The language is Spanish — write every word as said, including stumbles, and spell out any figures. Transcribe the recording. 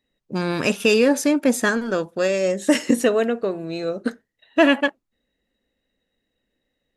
Mm, es que yo estoy empezando, pues, sé bueno conmigo.